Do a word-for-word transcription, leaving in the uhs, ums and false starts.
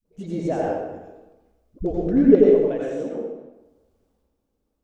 utilisable pour plus d'informations